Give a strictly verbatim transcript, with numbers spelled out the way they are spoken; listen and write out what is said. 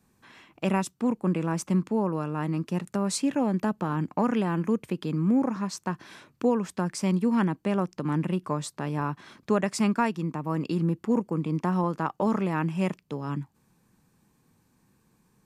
Eräs burgundilaisten puoluelainen kertoo Siroon tapaan Orlean Ludwigin murhasta puolustaakseen Juhana pelottoman rikosta ja tuodakseen kaikin tavoin ilmi Burgundin taholta Orlean herttuaan.